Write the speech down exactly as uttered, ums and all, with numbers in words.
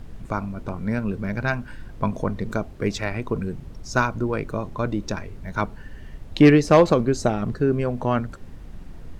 ฟังมาต่อเนื่องหรือแม้กระทั่งบางคนถึงกับไปแชร์ให้คนอื่นทราบด้วยก็ก็ดีใจนะครับ Key Result สองจุดสาม คือมีองค์กร